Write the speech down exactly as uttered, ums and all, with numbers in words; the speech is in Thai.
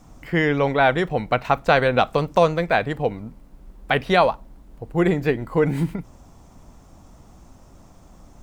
คือโรงแรมที่ผมประทับใจเป็นอันดับต้นๆตั้งแต่ที่ผมไปเที่ยวอ่ะผมพูดจริงๆคุณ